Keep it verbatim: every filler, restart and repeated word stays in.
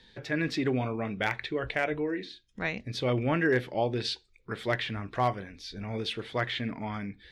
a tendency to want to run back to our categories. Right. And so I wonder if all this reflection on providence and all this reflection on